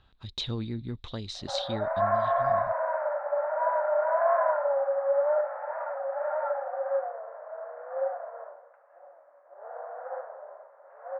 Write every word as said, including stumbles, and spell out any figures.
I tell you, your place is here in my home.